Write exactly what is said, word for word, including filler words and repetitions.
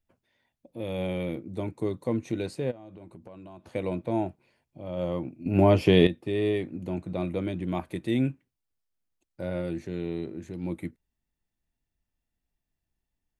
Euh, donc, euh, comme tu le sais, hein, donc pendant très longtemps, euh, moi j'ai été donc dans le domaine du marketing. Euh, je, je m'occupe